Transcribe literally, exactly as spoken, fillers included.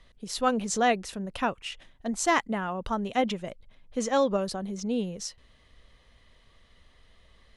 He swung his legs from the couch, and sat now upon the edge of it, his elbows on his knees.